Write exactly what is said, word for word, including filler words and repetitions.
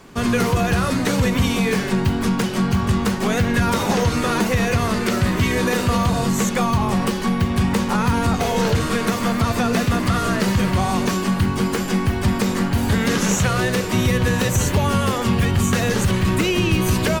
Wonder what I'm doing here when I hold my head under and hear them all scoff. I open up my mouth, I let my mind evolve. And there's a sign at the end of this swamp, it says destroy.